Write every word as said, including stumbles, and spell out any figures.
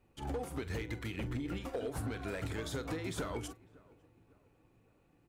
Of met hete piripiri of met lekkere satésaus.